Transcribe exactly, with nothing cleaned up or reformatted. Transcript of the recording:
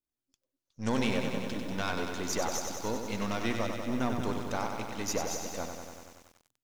Non era un tribunale ecclesiastico e non aveva alcuna autorità ecclesiastica.